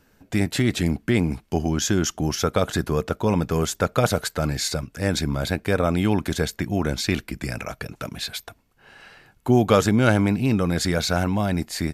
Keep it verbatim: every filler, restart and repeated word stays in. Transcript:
Xi Jinping puhui syyskuussa kaksituhattakolmetoista Kazakstanissa ensimmäisen kerran julkisesti uuden silkkitien rakentamisesta. Kuukausi myöhemmin Indonesiassa hän mainitsi